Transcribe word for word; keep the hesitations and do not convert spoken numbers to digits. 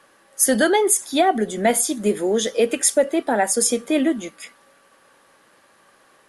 Ce domaine skiable du massif des Vosges est exploité par la société Le Duc.